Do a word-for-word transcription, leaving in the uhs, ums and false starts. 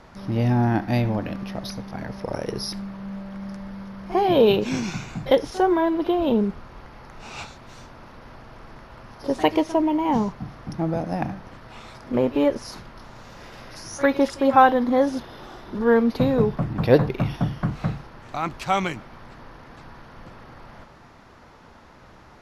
Yeah, I wouldn't trust the fireflies. Hey! It's summer in the game. Just like it's summer now. How about that? Maybe it's freakishly hot in his room too. It could be. I'm coming.